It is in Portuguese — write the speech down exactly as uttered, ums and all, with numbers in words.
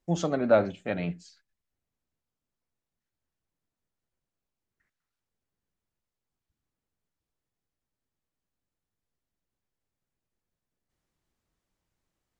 funcionalidades diferentes.